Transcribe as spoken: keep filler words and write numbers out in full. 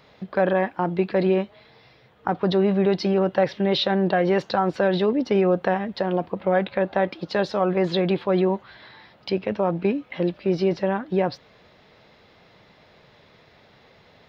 कर रहा है, आप भी करिए। आपको जो भी वीडियो चाहिए होता है, एक्सप्लेनेशन, डाइजेस्ट, आंसर, जो भी चाहिए होता है चैनल आपको प्रोवाइड करता है। Teachers always ready for you, ठीक है। तो आप भी हेल्प कीजिए ज़रा। ये आप